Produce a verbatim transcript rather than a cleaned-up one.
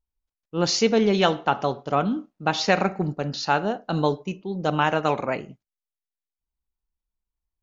La seva lleialtat al tron va ser recompensada amb el títol de Mare del Rei.